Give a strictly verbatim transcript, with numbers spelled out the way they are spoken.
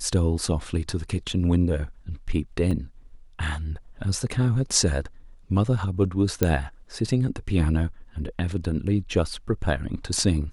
stole softly to the kitchen window and peeped in, and, as the cow had said, Mother Hubbard was there, sitting at the piano and evidently just preparing to sing.